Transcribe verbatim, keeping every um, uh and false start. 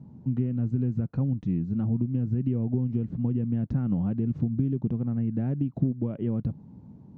Bunge na zile za kaunti zinahudumia zaidi ya wagonjwa elfu moja mia tano hadi elfu mbili kutokana na idadi kubwa ya wata